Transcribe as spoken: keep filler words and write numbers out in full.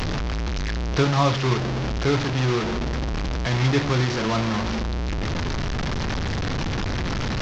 Turnhouse Road, Turf City Road, and Media Police at one north.